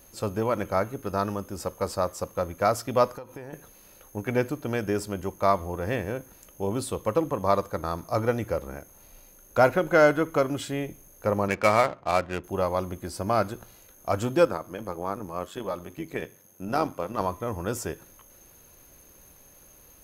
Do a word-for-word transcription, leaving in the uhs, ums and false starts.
सचदेवा ने कहा कि प्रधानमंत्री सबका साथ सबका विकास की बात करते हैं। उनके नेतृत्व में देश में जो काम हो रहे हैं वो विश्व पटल पर भारत का नाम अग्रणी कर रहे हैं। कार्यक्रम के आयोजक कर्म सिंह कर्मा ने कहा, आज पूरा वाल्मीकि समाज अयोध्या धाम में भगवान महर्षि वाल्मीकि के नाम पर नामांकन होने से